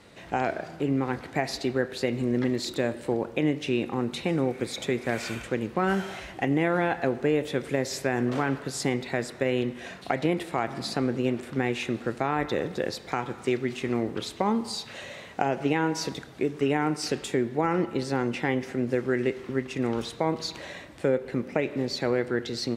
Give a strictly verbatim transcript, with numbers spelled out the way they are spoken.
Uh, in my capacity representing the Minister for Energy on the tenth of August two thousand twenty-one, an error, albeit of less than one percent, has been identified in some of the information provided as part of the original response. Uh, the, answer to, the answer to one is unchanged from the original response. For completeness, however, it is